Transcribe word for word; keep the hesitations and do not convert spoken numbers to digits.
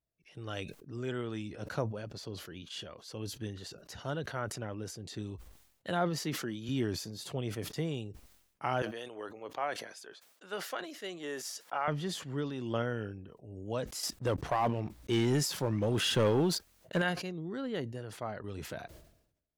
and like literally a couple episodes for each show. So it's been just a ton of content I've listened to. And obviously for years, since twenty fifteen, I've been working with podcasters. The funny thing is, I've just really learned what the problem is for most shows, and I can really identify it really fast.